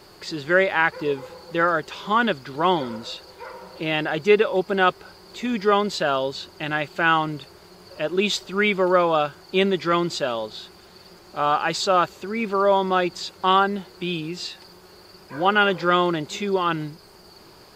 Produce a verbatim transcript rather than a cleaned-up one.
is very active. There are a ton of drones, and I did open up two drone cells, and I found at least three Varroa in the drone cells. Uh, I saw three Varroa mites on bees, one on a drone and two on